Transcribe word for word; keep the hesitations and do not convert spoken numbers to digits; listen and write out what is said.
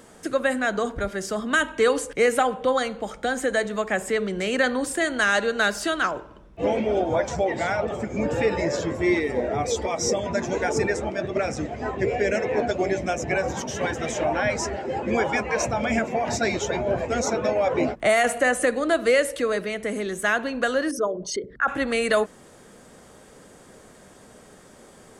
O governador professor Matheus exaltou a importância da advocacia mineira no cenário nacional. Como advogado, fico muito feliz de ver a situação da advocacia nesse momento do Brasil, recuperando o protagonismo nas grandes discussões nacionais, e um evento desse tamanho reforça isso, a importância da O A B. Esta é a segunda vez que o evento é realizado em Belo Horizonte. A primeira